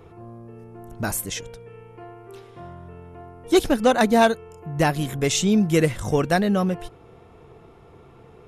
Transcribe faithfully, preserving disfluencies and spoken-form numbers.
بسته شد. یک مقدار اگر دقیق بشیم گره خوردن نام پی...